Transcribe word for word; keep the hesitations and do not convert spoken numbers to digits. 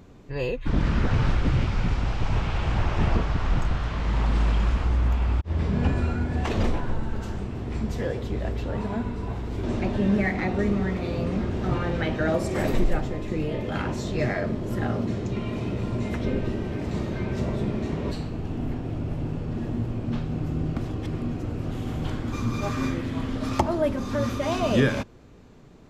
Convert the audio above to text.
네. It's really cute actually, huh? I came here every morning on my girls' trip to Joshua Tree last year, so it's cute. Oh, like a parfait. Yeah.